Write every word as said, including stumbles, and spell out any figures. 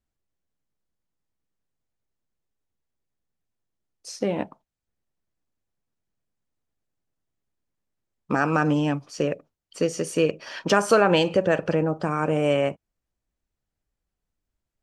Sì, mamma mia, sì, sì, sì, sì. Già solamente per prenotare.